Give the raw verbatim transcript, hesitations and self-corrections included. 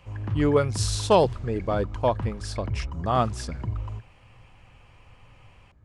You insult me by talking such nonsense.